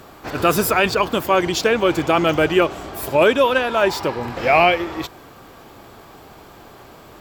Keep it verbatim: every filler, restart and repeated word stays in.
Das ist eigentlich auch eine Frage, die ich stellen wollte, Damian, bei dir. Freude oder Erleichterung? Ja, ich